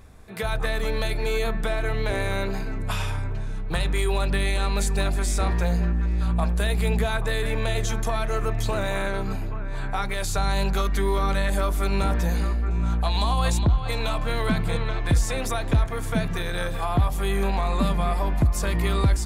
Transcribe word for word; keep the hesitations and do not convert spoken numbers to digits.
God that he make me a better man. Maybe one day I'ma stand for something. I'm thanking God that he made you part of the plan. I guess I ain't go through all that hell for nothing. I'm always f***ing up and wrecking. It seems like I perfected it. I offer you my love, I hope you take it like